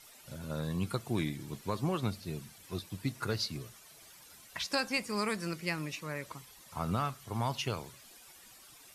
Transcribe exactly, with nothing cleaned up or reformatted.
никакой вот возможности поступить красиво. Что ответила Родина пьяному человеку? Она промолчала.